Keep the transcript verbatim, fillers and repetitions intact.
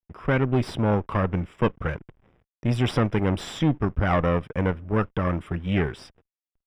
incredibly small carbon footprint. These are something I'm super proud of and have worked on for years.